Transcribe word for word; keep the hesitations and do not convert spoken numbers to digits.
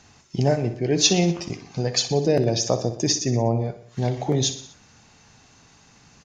In anni più recenti, l'ex modella è stata testimone in alcuni spettacoli televisivi.